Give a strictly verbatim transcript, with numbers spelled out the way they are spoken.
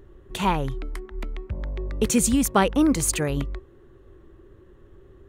K. It is used by industry.